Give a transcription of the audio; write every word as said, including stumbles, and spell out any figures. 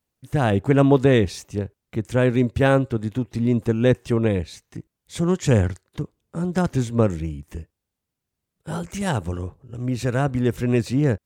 Dai, quella modestia che trae il rimpianto di tutti gli intelletti onesti, sono certo andate smarrite. Al diavolo la miserabile frenesia